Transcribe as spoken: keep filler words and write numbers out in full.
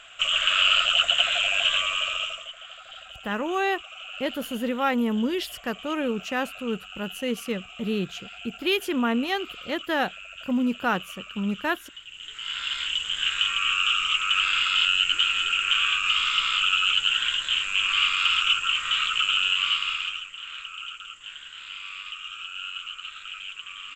Второе – это созревание мышц, которые участвуют в процессе речи. И третий момент – это коммуникация. Коммуникация.